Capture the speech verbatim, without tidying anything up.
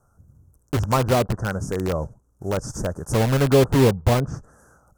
it's my job to kind of say, yo, let's check it. So I'm going to go through a bunch